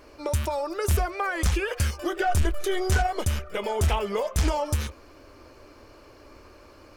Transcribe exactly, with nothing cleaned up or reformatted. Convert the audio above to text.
My phone, Mister Mikey, we got the thing them, them out of luck now.